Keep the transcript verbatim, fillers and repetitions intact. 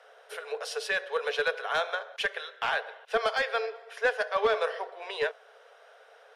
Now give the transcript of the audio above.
في المؤسسات والمجالات العامة بشكل عادل. ثم أيضا ثلاثة أوامر حكومية